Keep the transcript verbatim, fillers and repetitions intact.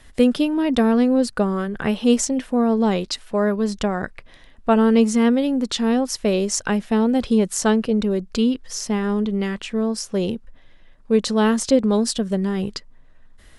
Thinking my darling was gone, I hastened for a light, for it was dark. But on examining the child's face, I found that he had sunk into a deep, sound, natural sleep, which lasted most of the night.